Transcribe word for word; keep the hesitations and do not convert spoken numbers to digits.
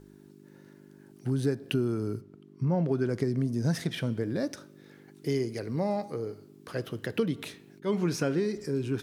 Vous êtes euh, membre de l'Académie des inscriptions et belles-lettres et également euh, prêtre catholique. Comme vous le savez, je